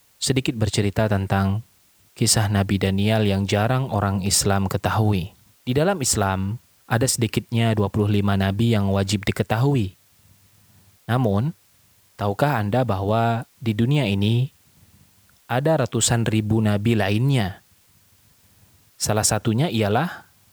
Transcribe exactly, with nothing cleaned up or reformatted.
sedikit bercerita tentang kisah Nabi Daniel yang jarang orang Islam ketahui. Di dalam Islam, ada sedikitnya dua puluh lima nabi yang wajib diketahui. Namun, tahukah Anda bahwa di dunia ini ada ratusan ribu nabi lainnya? Salah satunya ialah